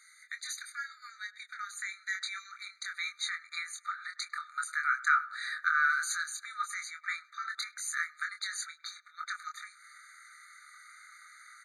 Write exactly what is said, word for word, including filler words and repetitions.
And just to follow on where people are saying that your intervention is political, Mister Ratau. Uh, so Spimo says you're playing politics. Uh, in villages we keep water for three.